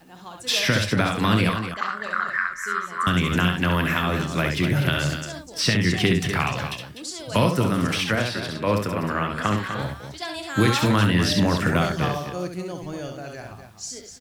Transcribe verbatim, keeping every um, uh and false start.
stressed about money all the time. Money and not knowing how like you're gonna send your kid to college. Both of them are stresses and both of them are uncomfortable. Which one is more productive?